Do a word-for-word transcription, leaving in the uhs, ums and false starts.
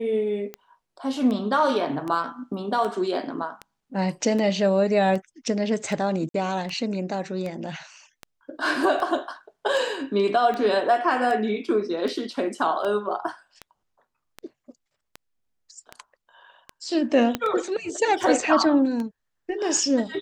是他是明道演的吗？明道主演的吗？啊，真的是我有点儿，真的是踩到你家了，是明道主演的。明道主演，那他的女主角是陈乔恩吗？是的，我怎么一下就猜陈乔，中了？真的是，